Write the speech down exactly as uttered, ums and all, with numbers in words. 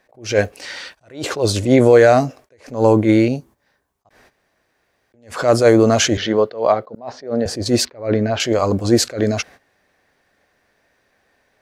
že rýchlosť vývoja technológií vchádzajú do našich životov a ako masívne si získavali naši alebo získali našu